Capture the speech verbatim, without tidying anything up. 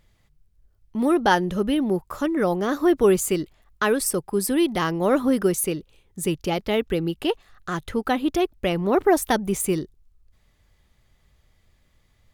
মোৰ বান্ধৱীৰ মুখখন ৰঙা হৈ পৰিছিল আৰু চকুযুৰি ডাঙৰ হৈ গৈছিল যেতিয়া তাইৰ প্ৰেমিকে আঁঠু কাঢ়ি তাইক প্ৰেমৰ প্ৰস্তাৱ দিছিল।